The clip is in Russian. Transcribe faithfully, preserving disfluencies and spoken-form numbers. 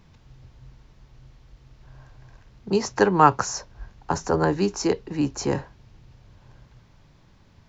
мистер макс остановите вите